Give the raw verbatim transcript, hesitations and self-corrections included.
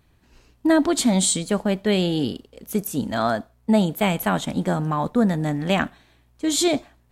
那不诚实就会对自己呢内在造成一个矛盾的能量，就是